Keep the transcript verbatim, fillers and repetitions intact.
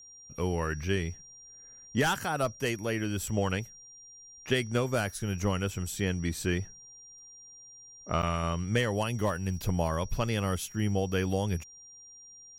org. Yachad update later this morning. Jake Novak's going to join us from C N B C. Um, Mayor Weingarten in tomorrow. Plenty on our stream all day long at